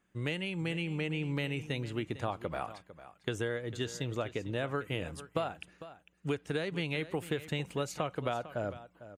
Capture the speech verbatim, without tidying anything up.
Many, many, many, many things we could talk about because there it just seems like it never ends. But with today being April fifteenth, let's talk about uh,